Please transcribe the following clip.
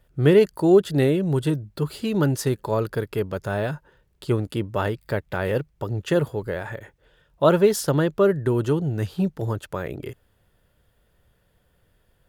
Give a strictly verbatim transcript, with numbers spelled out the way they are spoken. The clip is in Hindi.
मेरे कोच ने मुझे दुखी मन से कॉल करके बताया कि उनकी बाइक का टायर पंक्चर हो गया है और वे समय पर डोजो नहीं पहुँच पाएंगे।